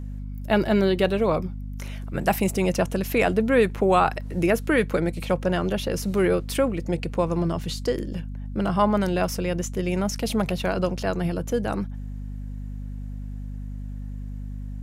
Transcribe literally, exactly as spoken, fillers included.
en, en ny garderob? Men där finns det inget rätt eller fel. Det beror ju på, dels beror det på hur mycket kroppen ändrar sig, så beror det otroligt mycket på vad man har för stil. Men har man en lös och ledig stil innan så kanske man kan köra de kläderna hela tiden.